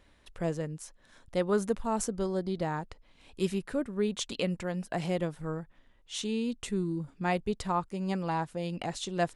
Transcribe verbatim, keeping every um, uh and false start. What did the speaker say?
presence, there was the possibility that, if he could reach the entrance ahead of her, she, too, might be talking and laughing as she left